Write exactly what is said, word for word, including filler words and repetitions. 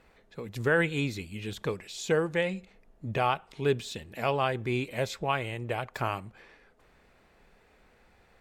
So it's very easy. You just go to survey dot libsyn, L I B S Y N dot com.